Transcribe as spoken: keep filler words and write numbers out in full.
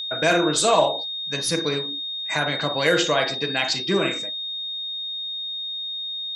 a better result than simply having a couple airstrikes that didn't actually do anything.